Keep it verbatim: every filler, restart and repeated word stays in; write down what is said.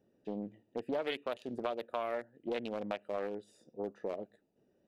If you have any questions about the car, any one of my cars or truck,